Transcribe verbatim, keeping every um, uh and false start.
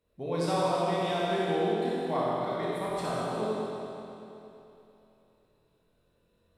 Bộ Ngoại giao Armenia tuyên bố kết quả của các biện pháp trả đũa